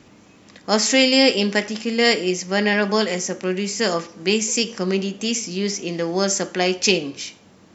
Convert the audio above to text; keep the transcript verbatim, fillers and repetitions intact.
Australia in particular is vulnerable as A producer of basic commodities used in the world's supply chain